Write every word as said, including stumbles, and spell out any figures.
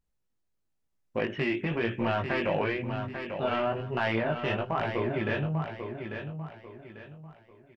Vậy thì cái việc mà thay đổi ờ, này á, thì nó có ảnh hưởng gì đến